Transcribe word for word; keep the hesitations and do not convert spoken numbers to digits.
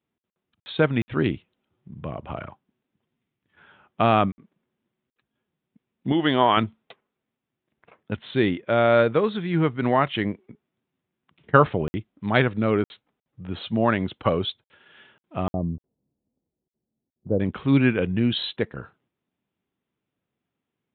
seventy-three, Bob Heil. Um, moving on. Let's see. Uh, those of you who have been watching carefully might have noticed this morning's post um, that included a new sticker.